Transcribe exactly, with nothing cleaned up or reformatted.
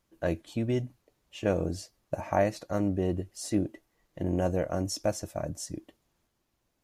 a qubid shows the highest unbid suit in another unspecified suit.